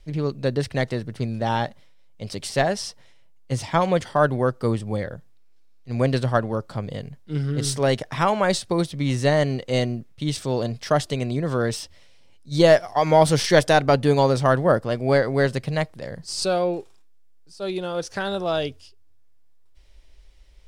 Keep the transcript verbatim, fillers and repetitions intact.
people the disconnect is between that and success is how much hard work goes where. And when does the hard work come in? Mm-hmm. It's like, how am I supposed to be zen and peaceful and trusting in the universe, yet I'm also stressed out about doing all this hard work? Like, where where's the connect there? So, so you know, it's kind of like,